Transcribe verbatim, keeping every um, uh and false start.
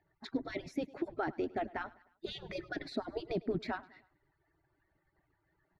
राजकुमारी से खूब बातें करता। एक दिन मनुस्वामी ने पूछा,